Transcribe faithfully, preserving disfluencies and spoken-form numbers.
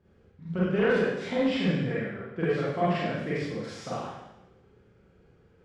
But there's a tension there that is a function of Facebook's size.